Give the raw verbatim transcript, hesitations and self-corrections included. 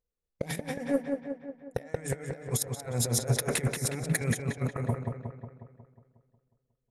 يعني مش مش مسلسلات كيف كيف ممكن